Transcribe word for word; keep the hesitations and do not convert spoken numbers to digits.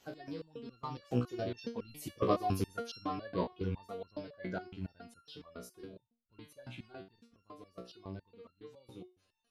ale nieumundurowany funkcjonariuszy policji prowadzących zatrzymanego, który ma założone kajdanki na ręce trzymane z tyłu. Policjanci najpierw prowadzą zatrzymanego do radiowozu,